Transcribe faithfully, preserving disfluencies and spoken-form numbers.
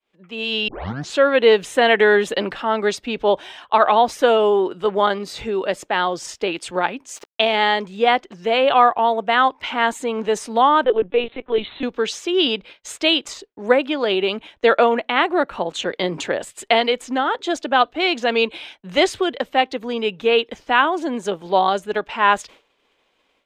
the conservative senators and congresspeople are also the ones who espouse states' rights, and yet they are all about passing this law that would basically supersede states regulating their own agriculture interests. And it's not just about pigs. I mean, this would effectively negate thousands of laws that are passed